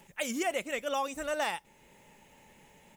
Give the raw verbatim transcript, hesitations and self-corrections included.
ไอ้เหี้ยเด็กที่ไหนก็ร้องอีกเท่านั้นแหละ